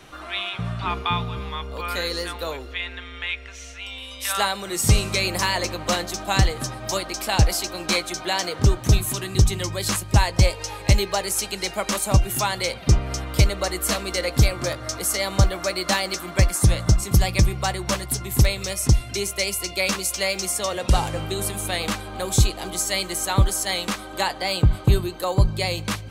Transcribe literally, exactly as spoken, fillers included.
Okay, let's go. Slime on the scene, getting high like a bunch of pilots. Void the cloud, that shit gon' get you blinded. Blueprint for the new generation, supply that. Anybody seeking their purpose, I hope you find it. Can't nobody tell me that I can't rap. They say I'm underrated, I ain't even break a sweat. Seems like everybody wanted to be famous. These days the game is lame, it's all about the views and fame. No shit, I'm just saying the sound the same. God damn, here we go again.